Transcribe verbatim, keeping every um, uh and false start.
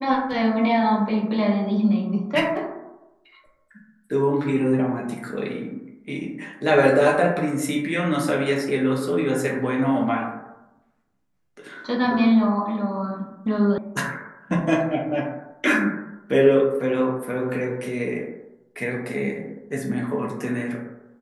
No, de una película de Disney, ¿viste? Tuvo un giro dramático y, y la verdad al principio no sabía si el oso iba a ser bueno o malo. Yo también lo, lo, lo dudé. Pero, pero, pero creo que, creo que es mejor tener